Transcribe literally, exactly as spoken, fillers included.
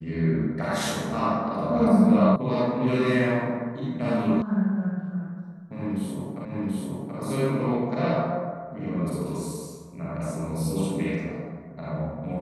いう場所が、あと数が、ここが無料のインターンはいはいはい。うんそうか、うんそうか。そういうところから、いろいろちょっとす、なんかその装飾品とか、あの、